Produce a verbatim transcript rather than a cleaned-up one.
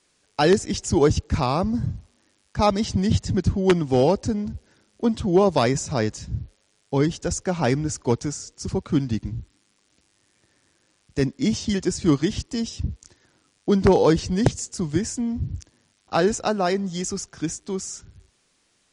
Als ich zu euch kam, kam ich nicht mit hohen Worten und hoher Weisheit, euch das Geheimnis Gottes zu verkündigen. Denn ich hielt es für richtig, unter euch nichts zu wissen, als allein Jesus Christus,